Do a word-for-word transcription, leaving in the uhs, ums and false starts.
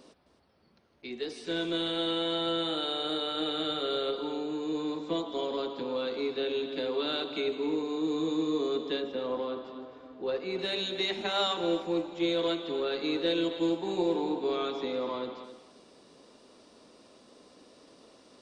إذا السماء انفطرت وإذا الكواكب انتثرت وإذا البحار فجرت وإذا القبور بعثرت